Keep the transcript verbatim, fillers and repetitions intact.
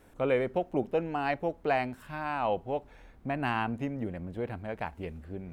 ก็เลยไปพวกปลูกต้นไม้พวกแปลงข้าวพวกแม่น้ำที่อยู่เนี่ยมันช่วยทำให้อากาศเย็นขึ้น